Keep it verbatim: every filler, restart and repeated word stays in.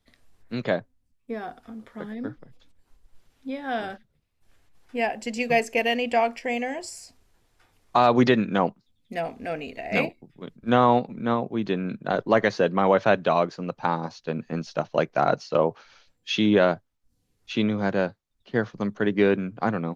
Okay. Yeah, on Perfect, Prime. perfect. Yeah. Perfect. Yeah. Did you guys get any dog trainers? Uh, we didn't. No, No, no need, eh? no, w- no, no, we didn't. Uh, like I said, my wife had dogs in the past and and stuff like that, so she uh she knew how to care for them pretty good. And I don't know.